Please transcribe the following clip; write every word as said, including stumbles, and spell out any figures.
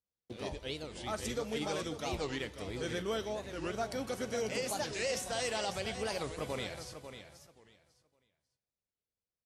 He ido, sí, ha sido muy mal educado. He ido directo, he ido Desde directo. luego, de verdad, ¿qué educación te dio tu padre? Esta era la película que nos proponías.